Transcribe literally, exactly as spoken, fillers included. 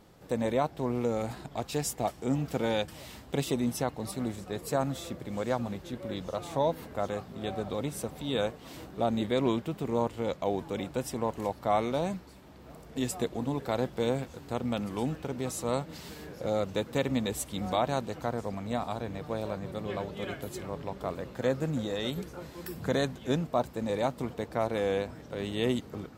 Parteneriatul acesta între președinția Consiliului Județean și Primăria Municipiului Brașov, care e de dorit să fie la nivelul tuturor autorităților locale, este unul care pe termen lung trebuie să determine schimbarea de care România are nevoie la nivelul autorităților locale. Cred în ei, cred în parteneriatul pe care ei îl